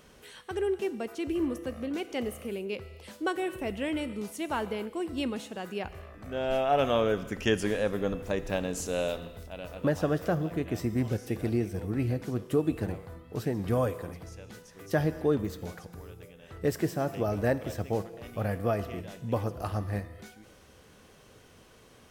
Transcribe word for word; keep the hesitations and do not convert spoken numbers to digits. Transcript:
अगर उनके बच्चे भी मुस्तकबिल में टेनिस खेलेंगे। मगर फेडरर ने दूसरे वालिदैन को ये मशवरा दिया। I don't know if the kids are ever going to play tennis. Um, I don't, I don't मैं समझता हूँ कि किसी भी बच्चे के लिए ज़रूरी है कि वो जो भी करें उसे एंजॉय करें, चाहे कोई भी स्पोर्ट हो। इसके साथ वालिदैन की सपोर्ट और एडवाइस भी बहुत अहम है।